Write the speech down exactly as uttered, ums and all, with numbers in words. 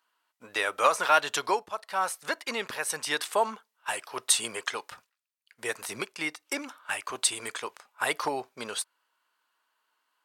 Der Börsenradio To Go Podcast wird Ihnen präsentiert vom Heiko Theme Club. Werden Sie Mitglied im Heiko Theme Club. Heiko-